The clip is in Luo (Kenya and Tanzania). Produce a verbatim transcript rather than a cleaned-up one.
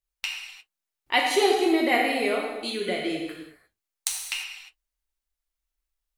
Achiel kimedo ariyo iyudo adek.